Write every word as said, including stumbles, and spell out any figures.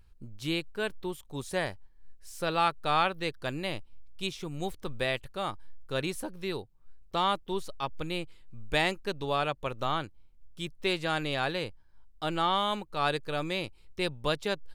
जेकर तुस कुसै सलाह्‌कार दे कन्नै किश मुफ्त बैठकां करी सकदे ओ, तां तुस अपने बैंक द्वारा प्रदान कीते जाने आह्‌ले अनाम कार्यक्रमें ते बचत